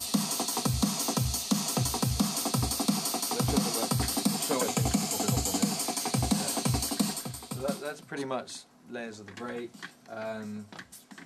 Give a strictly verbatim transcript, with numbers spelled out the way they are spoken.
So that, that's pretty much layers of the brake. Um,